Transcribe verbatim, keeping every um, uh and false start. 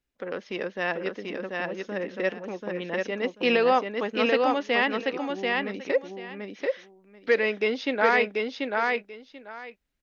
Pero sí, o sea, pero yo te sí, o sea, yo te ser como combinaciones y luego, pues no sé cómo sean, no sé cómo sean, me dices, me dices, pero en Genshin, ay, Genshin, ay, Genshin, ay.